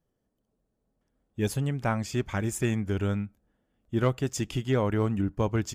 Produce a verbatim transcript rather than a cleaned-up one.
예수님 당시 바리새인들은 이렇게 지키기 어려운 율법을